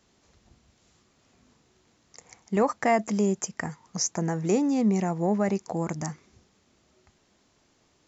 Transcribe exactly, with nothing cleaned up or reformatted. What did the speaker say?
легкая атлетика установление мирового рекорда